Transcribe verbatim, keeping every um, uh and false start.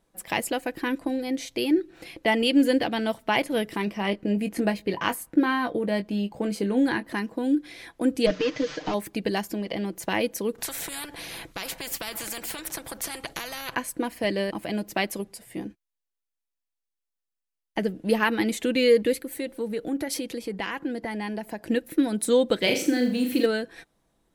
Herz-Kreislauf-Erkrankungen entstehen. Daneben sind aber noch weitere Krankheiten, wie zum Beispiel Asthma oder die chronische Lungenerkrankung und Diabetes auf die Belastung mit N O zwei zurückzuführen. Beispielsweise sind fünfzehn Prozent aller Asthmafälle auf N O zwei zurückzuführen. Also wir haben eine Studie durchgeführt, wo wir unterschiedliche Daten miteinander verknüpfen und so berechnen, wie viele